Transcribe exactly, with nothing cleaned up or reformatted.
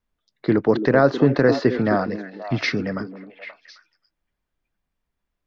Che lo porterà al suo interesse finale, il cinema.